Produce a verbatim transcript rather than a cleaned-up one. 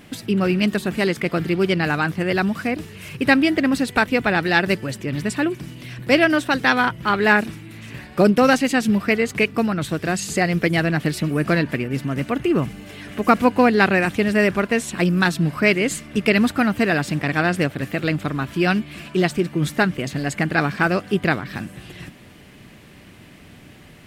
y movimientos sociales que contribuyen al avance de la mujer, y también tenemos espacio para hablar de cuestiones de salud. Pero nos faltaba hablar con todas esas mujeres que, como nosotras, se han empeñado en hacerse un hueco en el periodismo deportivo. Poco a poco en las redacciones de deportes hay más mujeres y queremos conocer a las encargadas de ofrecer la información y las circunstancias en las que han trabajado y trabajan.